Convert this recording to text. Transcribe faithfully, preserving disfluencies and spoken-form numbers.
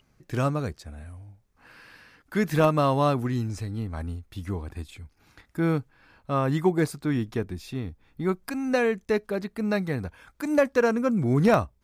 드라마가 있잖아요. 그 드라마와 우리 인생이 많이 비교가 되죠. 그, 아, 이 곡에서도 얘기하듯이 이거 끝날 때까지 끝난 게 아니다. 끝날 때라는 건 뭐냐?